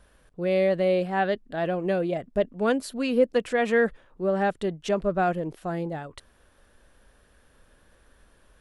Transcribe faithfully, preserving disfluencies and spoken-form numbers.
Where they have it, I don't know yet, but once we hit the treasure, we'll have to jump about and find out.